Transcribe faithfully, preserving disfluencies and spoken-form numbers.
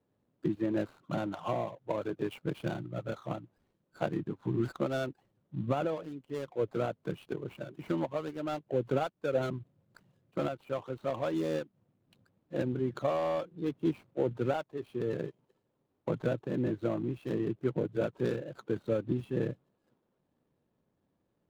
بیزنسمن‌ها واردش بشن و بخوان خرید و فروش کنن، ولو اینکه قدرت داشته باشن. ایشون میخواد بگه من قدرت دارم، چون از شاخصه‌های امریکا یکیش قدرتشه، قدرت نظامیشه، یکی قدرت اقتصادیشه.